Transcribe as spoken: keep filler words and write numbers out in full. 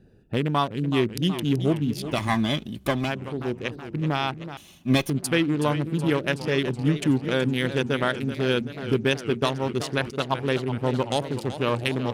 helemaal in je geeky hobby's te hangen. Je kan mij bijvoorbeeld echt prima met een twee uur lange video-essay op YouTube uh, neerzetten, waarin ze de beste, dan wel de slechtste aflevering van The Office of zo helemaal